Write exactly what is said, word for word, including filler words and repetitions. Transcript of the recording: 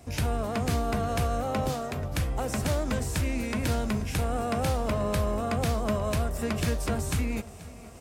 از همه سیرم کرد فکرت